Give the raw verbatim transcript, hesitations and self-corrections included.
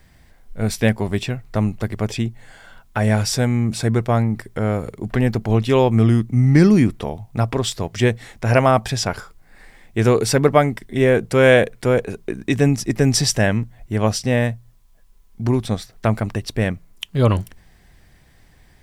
Stejně jako Witcher, tam taky patří. A já jsem Cyberpunk, uh, úplně to pohltilo, miluju, miluju to naprosto, protože ta hra má přesah. Je to, Cyberpunk je, to je, to je, i ten, i ten systém je vlastně budoucnost, tam kam teď spějem. Jo no.